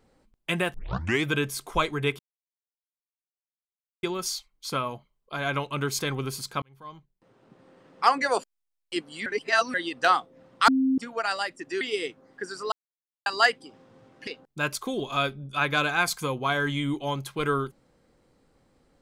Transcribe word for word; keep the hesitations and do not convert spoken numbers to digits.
and that that it's quite ridiculous. So I, I don't understand where this is coming from. I don't give a f if you're the hell or you dumb. I do what I like to do because there's a lot I like it. That's cool. Uh, I gotta ask though, why are you on Twitter